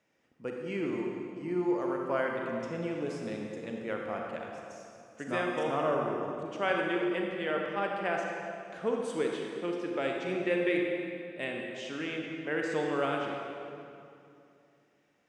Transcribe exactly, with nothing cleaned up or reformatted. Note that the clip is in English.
But you, you are required to continue listening to N P R podcasts. For it's example, not, not our rule. You can try the new N P R podcast Code Switch, hosted by Gene Denby and Shireen Marisol Meraji.